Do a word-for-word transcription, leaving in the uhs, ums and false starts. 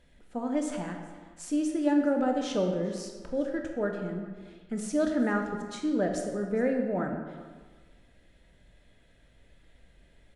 Fall his hat, seized the young girl by the shoulders, pulled her toward him, and sealed her mouth with two lips that were very warm.